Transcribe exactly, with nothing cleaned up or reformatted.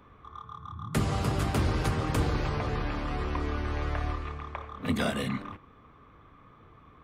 I got in.